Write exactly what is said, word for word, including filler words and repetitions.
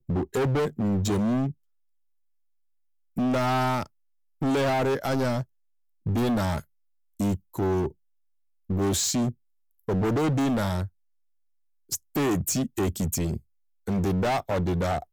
bụ ebe njem na nlegharị anya dị na Ikogosi, obodo dị na steeti Ekiti, ndịda ọdịda